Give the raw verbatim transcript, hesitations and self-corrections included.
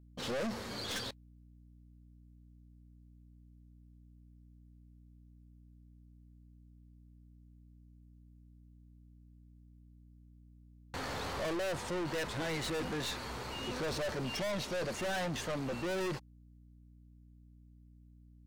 Okay. I love full depth honeysuckers because I can transfer the frames from the brood